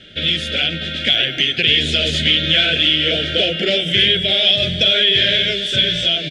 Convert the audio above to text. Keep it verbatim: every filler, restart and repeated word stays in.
Stran, kaj bi tri za svinjarijo dobro viva, da je vse za